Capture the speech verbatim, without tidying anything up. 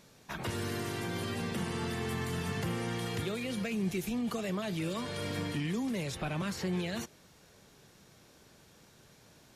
Y hoy es veinticinco de mayo, lunes para más señas.